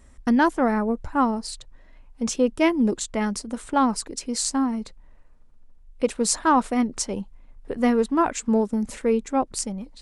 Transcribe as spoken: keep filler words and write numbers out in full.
Another hour passed, and he again looked down to the flask at his side. It was half empty, but there was much more than three drops in it.